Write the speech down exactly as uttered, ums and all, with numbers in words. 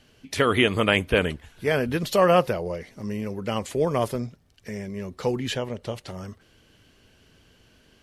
Terry in the ninth inning. Yeah, and it didn't start out that way. I mean, you know, we're down four nothing, and, you know, Cody's having a tough time.